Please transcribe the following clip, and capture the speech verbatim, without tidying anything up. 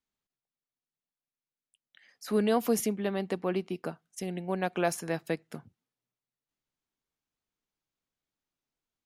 Su unión fue simplemente política, sin ninguna clase de afecto.